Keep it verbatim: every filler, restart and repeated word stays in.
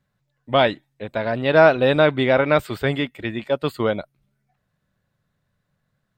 Bai, eta gainera lehenak bigarrena zuzenki kritikatu zuena.